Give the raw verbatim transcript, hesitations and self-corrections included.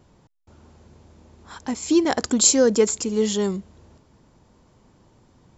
афина отключила детский режим